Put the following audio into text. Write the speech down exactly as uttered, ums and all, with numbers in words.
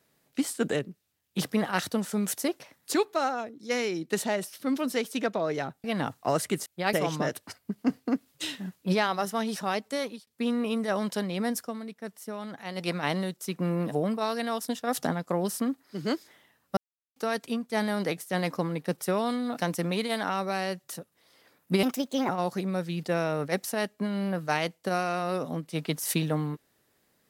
bist du denn? Ich bin achtundfünfzig. Super, yay. Das heißt fünfundsechziger Baujahr. Genau. Ausgezeichnet. Ja, was mache ich heute? Ich bin in der Unternehmenskommunikation einer gemeinnützigen Wohnbaugenossenschaft, einer großen. Mhm. Dort interne und externe Kommunikation, ganze Medienarbeit. Wir entwickeln auch immer wieder Webseiten weiter und hier geht es viel um